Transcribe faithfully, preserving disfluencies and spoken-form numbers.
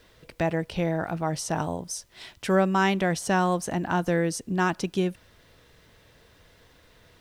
take better care of ourselves, to remind ourselves and others not to give